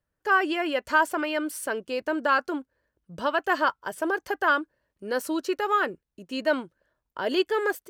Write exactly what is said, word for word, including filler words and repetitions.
वित्ताय यथासमयं सङ्केतं दातुं भवतः असमर्थतां न सूचितवान् इतीदम् अलीकम् अस्ति।